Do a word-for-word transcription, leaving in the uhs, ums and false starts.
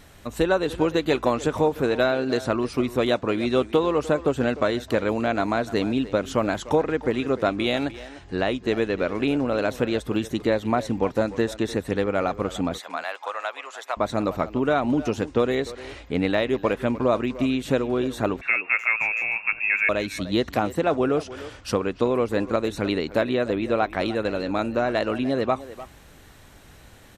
Cancela después de que el Consejo Federal de Salud suizo haya prohibido todos los actos en el país que reúnan a más de mil personas. Corre peligro también la I T B de Berlín, una de las ferias turísticas más importantes que se celebra la próxima semana. El coronavirus está pasando factura a muchos sectores. En el aéreo, por ejemplo, a British Airways, a Lufthansa. Ahora EasyJet cancela vuelos, sobre todo los de entrada y salida a Italia, debido a la caída de la demanda. La aerolínea de bajo